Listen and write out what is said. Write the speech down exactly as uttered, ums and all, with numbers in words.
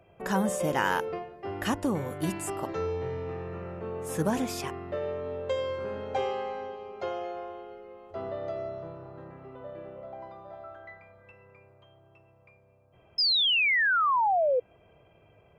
カウンセラー加藤逸子。スバル社。